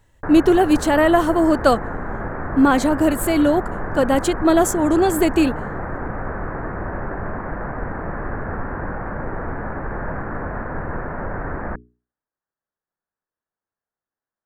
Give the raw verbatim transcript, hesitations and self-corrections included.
मी तुला विचारायला हवं होतं. माझ्या घरचे लोक कदाचित मला सोडूनच देतील.